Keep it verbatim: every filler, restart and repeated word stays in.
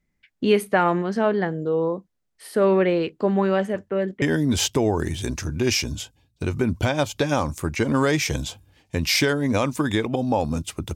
y estábamos hablando sobre cómo iba a ser todo el tema. Hearing the stories and traditions that have been passed down for generations and sharing unforgettable moments with the